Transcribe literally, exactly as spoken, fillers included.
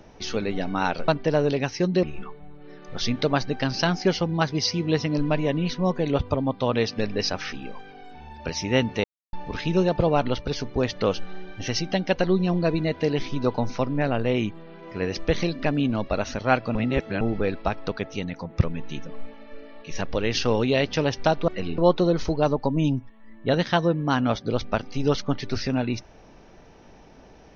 suele llamar ante la delegación de Río. Los síntomas de cansancio son más visibles en el marianismo que en los promotores del desafío. El presidente, urgido de aprobar los presupuestos, necesita en Cataluña un gabinete elegido conforme a la ley que le despeje el camino para cerrar con el pacto que tiene comprometido. Quizá por eso hoy ha hecho la estatua el voto del fugado Comín y ha dejado en manos de los partidos constitucionalistas